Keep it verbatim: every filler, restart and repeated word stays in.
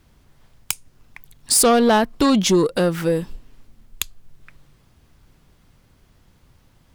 Sɔ la to dzo eve.